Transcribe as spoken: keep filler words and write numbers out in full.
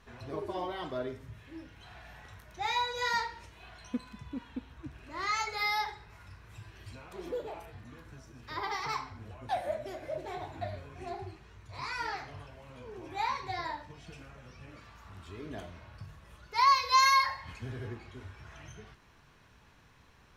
Don't fall down, buddy. Gino.